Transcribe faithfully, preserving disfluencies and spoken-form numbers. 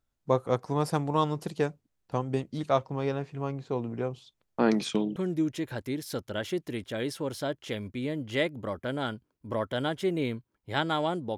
Bak aklıma sen bunu anlatırken tam benim ilk aklıma gelen film hangisi oldu biliyor musun? Hangisi oldu? राखण दिवचे खातीर सतराशे त्रेचाळीस वर्सा champion jack ब्रॉटनान ब्रॉटनाचे name ह्या नांवान